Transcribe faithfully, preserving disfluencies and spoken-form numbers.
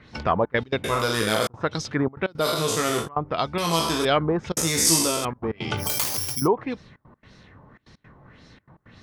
තම කැබිනට් මණ්ඩලය නැවත සකස් කිරීමට දකුණු ඔස්ට්‍රේලියානු ප්‍රාන්ත අග්‍රාමාත්‍යවරයා මේ සතියේ සූදානම් වේ. ලෝකයේ